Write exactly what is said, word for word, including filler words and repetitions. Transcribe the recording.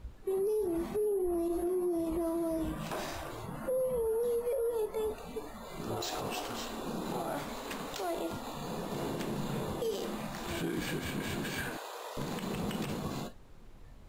Las costas. Sí, sí, sí, sí.